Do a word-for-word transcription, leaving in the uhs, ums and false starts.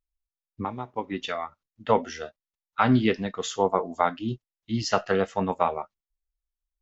Mama powiedziała: dobrze, ani jednego słowa uwagi i zatelefonowała.